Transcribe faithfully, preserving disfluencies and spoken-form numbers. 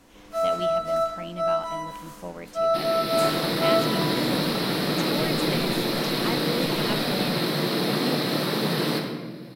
that we have been praying about and looking forward to. As we move towards this, I really have been